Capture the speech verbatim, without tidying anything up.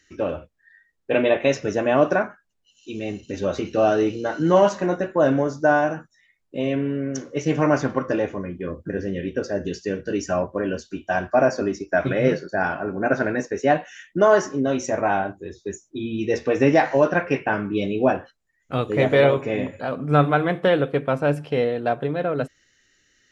y todo. Pero mira que después llamé a otra y me empezó así toda digna. No, es que no te podemos dar em, esa información por teléfono. Y yo, pero señorita, o sea, yo estoy autorizado por el hospital para solicitarle Ujú. eso, o sea, alguna razón en especial. No, es, no, y cerrada. Entonces, pues, y después de ella, otra que también igual. Ok, Entonces ya fue como pero que, ah, normalmente lo que pasa es que la primera o la